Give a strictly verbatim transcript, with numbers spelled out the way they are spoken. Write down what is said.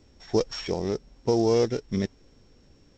fois sur le Powell